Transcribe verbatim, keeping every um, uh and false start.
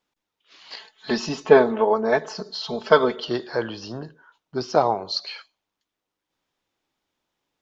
Les systèmes Voronezh sont fabriqués à l'usine de Saransk.